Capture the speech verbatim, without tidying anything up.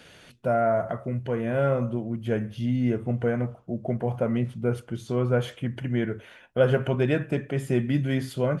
Está acompanhando o dia a dia, acompanhando o comportamento das pessoas, acho que, primeiro, ela já poderia ter percebido isso antes